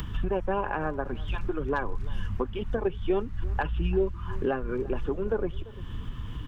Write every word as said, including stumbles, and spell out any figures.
sur acá a la región de los lagos, porque esta región ha sido la, la segunda región